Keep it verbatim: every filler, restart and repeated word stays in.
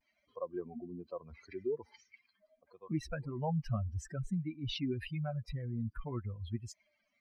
We spent a long time discussing the issue of humanitarian corridors. We just